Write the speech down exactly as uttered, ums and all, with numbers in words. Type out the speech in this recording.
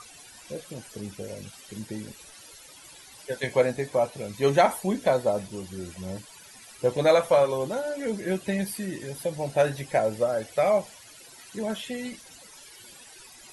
Eu tenho uns trinta anos, trinta e um. Eu tenho quarenta e quatro anos. E eu já fui casado duas vezes, né? Então quando ela falou, não, eu, eu tenho esse, essa vontade de casar e tal, eu achei